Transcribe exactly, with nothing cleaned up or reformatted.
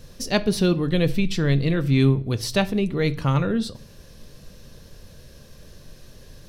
this episode, we're going to feature an interview with Stephanie Gray Connors.